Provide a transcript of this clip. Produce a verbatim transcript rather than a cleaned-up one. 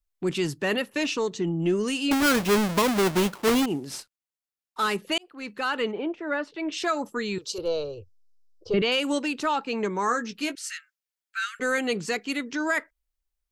which is beneficial to newly emerging bumblebee queens. I think we've got an interesting show for you today. Today we'll be talking to Marge Gibson, founder and executive director